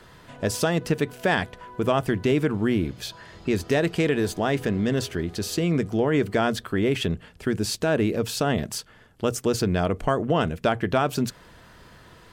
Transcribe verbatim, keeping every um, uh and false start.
as Scientific Fact with author David Reeves. He has dedicated his life and ministry to seeing the glory of God's creation through the study of science. Let's listen now to part one of Doctor Dobson's